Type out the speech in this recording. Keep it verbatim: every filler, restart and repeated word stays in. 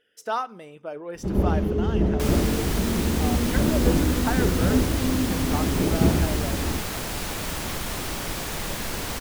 Stop Me by Royce da five nine, however, uh, turns out this entire verse talks about how